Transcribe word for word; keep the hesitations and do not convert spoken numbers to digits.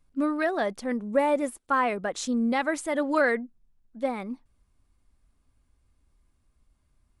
Marilla turned red as fire, but she never said a word. Then